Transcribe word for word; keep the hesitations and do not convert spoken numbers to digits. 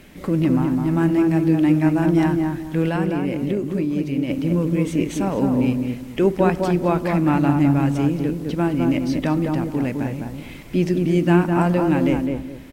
ခုနှစ်မှာမြန်မာနိုင်ငံသူနိုင်ငံသားများလိုလားနေတဲ့လူ့အခွင့်အရေးတွေနဲ့ဒီမိုကရေစီအဆောက်အအုံတွေတိုးပွားကြီးပွားခိုင်မာလာနိုင်ပါစေလို့ကျမအနေနဲ့ဆုတောင်းမေတ္တာပို့လိုက်ပါတယ်ပြည်သူပြည်သားအားလုံးကလည်း